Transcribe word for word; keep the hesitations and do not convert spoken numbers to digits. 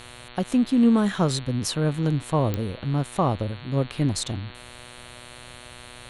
I think you knew my husband, Sir Evelyn Farley, and my father, Lord Kynaston.